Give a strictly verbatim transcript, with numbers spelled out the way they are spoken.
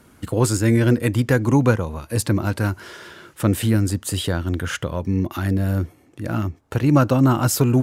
Die große Sängerin Edita Gruberova ist im Alter von vierundsiebzig Jahren gestorben. Eine ja, Primadonna absolut.